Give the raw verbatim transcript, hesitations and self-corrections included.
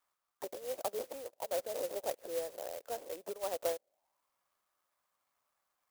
the thing is, obviously all my friends also quite curious, right, cause like you don't know what happened.